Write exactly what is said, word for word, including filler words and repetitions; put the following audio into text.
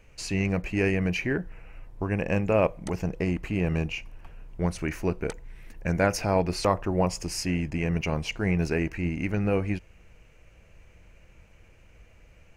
seeing a P A image here, we're going to end up with an A P image once we flip it. And that's how this doctor wants to see the image on screen as A P, even though he's